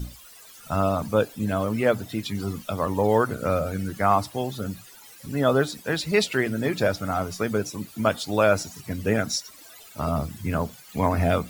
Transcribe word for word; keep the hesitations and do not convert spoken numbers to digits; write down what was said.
Uh, but, you know, you have the teachings of, of our Lord uh, in the Gospels. And, you know, there's there's history in the New Testament, obviously, but it's much less. It's condensed. Uh, you know, we only have